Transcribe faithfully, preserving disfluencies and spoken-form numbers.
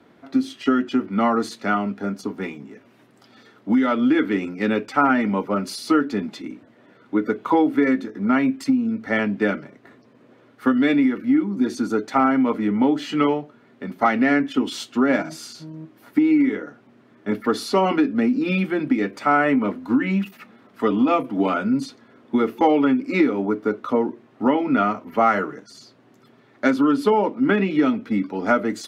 Baptist Church of Norristown, Pennsylvania. We are living in a time of uncertainty with the COVID nineteen pandemic. For many of you, this is a time of emotional and financial stress, fear, and for some it may even be a time of grief for loved ones who have fallen ill with the coronavirus. As a result, many young people have experienced